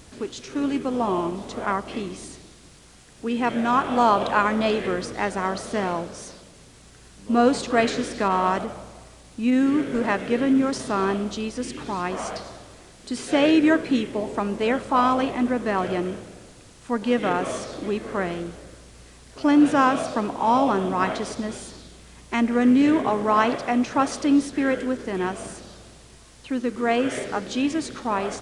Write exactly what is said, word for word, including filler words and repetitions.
which truly belong to our peace. We have not loved our neighbors as ourselves. Most gracious God, you who have given your Son, Jesus Christ, to save your people from their folly and rebellion, forgive us, we pray. Cleanse us from all unrighteousness and renew a right and trusting spirit within us. Through the grace of Jesus Christ,